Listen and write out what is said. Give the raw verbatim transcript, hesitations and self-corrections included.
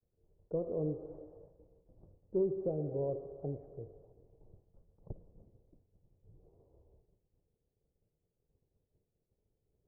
Gott uns durch sein Wort anspricht.